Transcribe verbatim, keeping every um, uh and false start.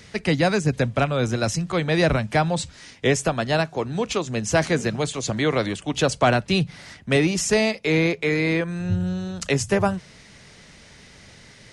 Que ya desde temprano, desde las cinco y media, arrancamos esta mañana con muchos mensajes de nuestros amigos radioescuchas para ti. Me dice eh, eh, Esteban